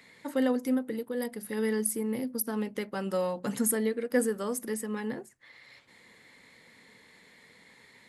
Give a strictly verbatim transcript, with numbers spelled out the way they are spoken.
Fue la última película que fui a ver al cine, justamente cuando, cuando salió, creo que hace dos, tres semanas.